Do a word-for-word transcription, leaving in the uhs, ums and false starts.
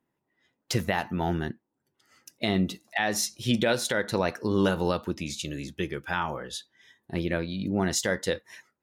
to that moment. And as he does start to like level up with these, you know, these bigger powers, uh, you know, you, you want to start to